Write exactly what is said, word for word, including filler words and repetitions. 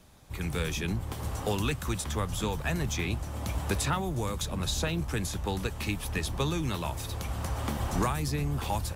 conversion, or liquids to absorb energy, the tower works on the same principle that keeps this balloon aloft. Rising hot